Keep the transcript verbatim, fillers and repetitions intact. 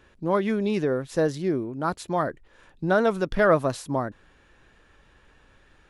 Nor you neither, says you, not smart. None of the pair of us smart.